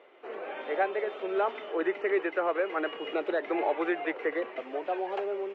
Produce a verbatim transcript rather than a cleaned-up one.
এখান থেকে শুনলাম ওই দিক থেকে যেতে হবে, মানে ভূতনাথের একদম অপোজিট দিক থেকে। মোটা মহাদেবের মন্দির